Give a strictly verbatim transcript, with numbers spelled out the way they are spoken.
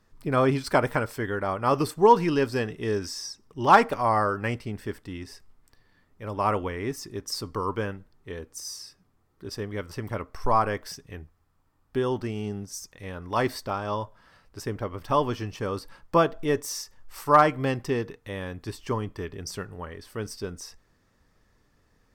you know, he's just got to kind of figure it out. Now, this world he lives in is like our nineteen fifties in a lot of ways. It's suburban. It's the same. You have the same kind of products and buildings and lifestyle, the same type of television shows, but it's fragmented and disjointed in certain ways. For instance,